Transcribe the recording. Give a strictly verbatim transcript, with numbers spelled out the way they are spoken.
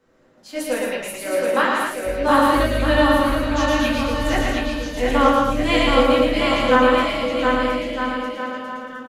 Bir şey söylemek istiyorum ben. Nazlı'nın bunları hazırlık uçuna geçti. Nazlı'nın ne? Ne? Ne? Ne? Ne? Ne?